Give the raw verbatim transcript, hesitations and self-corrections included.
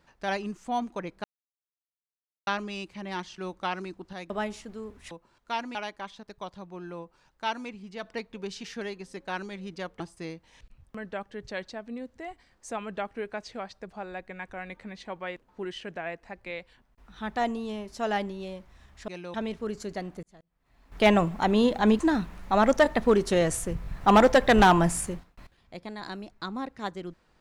তারা ইনফর্ম করে কার মেয়ে এখানে আসলো, কার মেয়ে কোথায়, সবাই শুধু কার মেয়ে কার সাথে কথা বললো, কার মেয়ের হিজাবটা একটু বেশি সরে গেছে, কার মেয়ের হিজাব আছে। আমার ডক্টর চার্চ অ্যাভিনিউতে, সো আমার ডক্টরের কাছেও আসতে ভালো লাগে না, কারণ এখানে সবাই পুরুষরা দাঁড়িয়ে থাকে। হাঁটা নিয়ে, চলা নিয়ে, স্বামীর পরিচয় জানতে চাই। কেন আমি আমি না, আমারও তো একটা পরিচয় আছে, আমারও তো একটা নাম আছে। এখানে আমি আমার কাজের